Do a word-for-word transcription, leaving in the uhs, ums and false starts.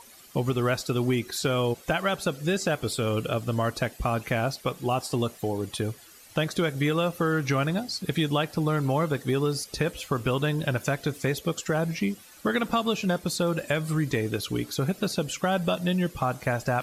over the rest of the week. So that wraps up this episode of the Martech podcast, but lots to look forward to. Thanks to Akvile for joining us. If you'd like to learn more of Akvile's tips for building an effective Facebook strategy, we're going to publish an episode every day this week, so hit the subscribe button in your podcast app